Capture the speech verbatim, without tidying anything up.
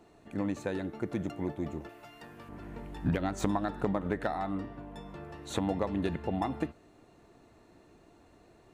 Indonesia yang ke tujuh puluh tujuh. Dengan semangat kemerdekaan, semoga menjadi pemantik